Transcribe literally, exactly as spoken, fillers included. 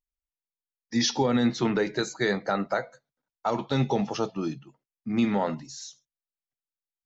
Diskoan entzun daitezkeen kantak aurten konposatu ditu, mimo handiz.